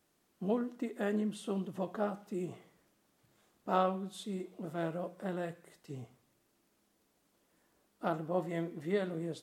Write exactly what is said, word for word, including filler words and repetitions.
Multi enim sunt vocati, pauci vero electi, albowiem wielu jest